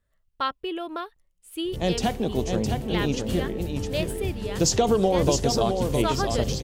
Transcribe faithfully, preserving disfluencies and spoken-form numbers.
Papilloma, C M V, and technical training in each period. Neisseria, discover more about this occupation.